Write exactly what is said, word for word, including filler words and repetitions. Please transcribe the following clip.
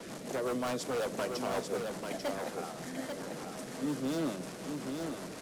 That reminds me of my childhood. Of my childhood. Mm-hmm. Mm-hmm.